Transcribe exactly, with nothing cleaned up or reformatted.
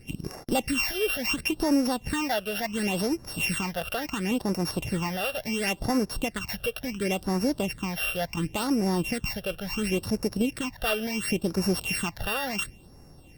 La piscine, c'est surtout pour nous apprendre à déjà bien nager, c'est important quand même quand on se retrouve en mer, et apprendre toute la partie technique de la plongée parce qu'on s'y attend pas, mais en fait c'est quelque chose de très technique, tellement c'est quelque chose qui s'apprend.